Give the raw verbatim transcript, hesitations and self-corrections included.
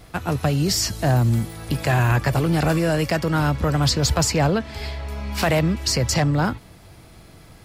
al País eh, i que Catalunya Ràdio ha dedicat una programació especial, farem, si et sembla,